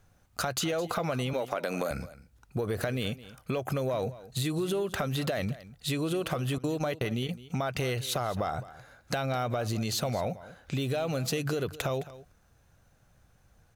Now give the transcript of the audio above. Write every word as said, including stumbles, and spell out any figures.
खाथियाव खामानि मावफादोंमोन। बबेखानि लखनौआव जिगुजौ थामजिदाइन जिगुजौ थामजिगु मायथाइनि माथे साहाबा दाङा बाजिनि समाव लीगआ मोनसे गोरोबथाव